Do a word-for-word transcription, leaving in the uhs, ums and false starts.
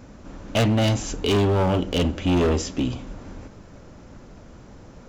N S, AWOL and P O S B.